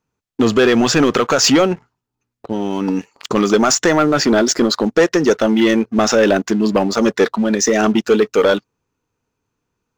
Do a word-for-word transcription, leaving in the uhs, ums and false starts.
Nos veremos en otra ocasión con, con los demás temas nacionales que nos competen. Ya también más adelante nos vamos a meter como en ese ámbito electoral.